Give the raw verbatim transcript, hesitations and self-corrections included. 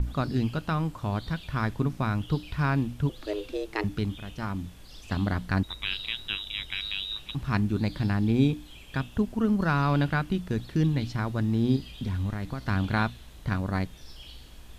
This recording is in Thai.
ก่อนอื่นก็ต้องขอทักทายคุณผู้ฟังทุกท่านทุกพื้นที่กันเป็นประจำสำหรับการผ่านอยู่ในขณะนี้กับทุกเรื่องราวนะครับที่เกิดขึ้นในเช้าวันนี้อย่างไรก็ตามครับทางราย